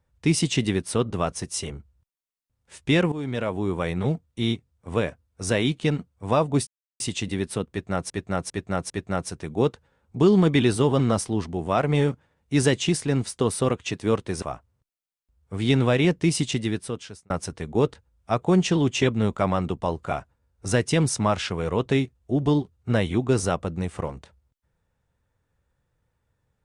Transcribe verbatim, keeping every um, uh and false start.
тысяча девятьсот двадцать семь. В Первую мировую войну И. В. Заикин в августе тысяча девятьсот пятнадцатый год был мобилизован на службу в армию и зачислен в сто сорок четвёртый ЗВА. В январе тысяча девятьсот шестнадцатый год окончил учебную команду полка, затем с маршевой ротой убыл на Юго-Западный фронт.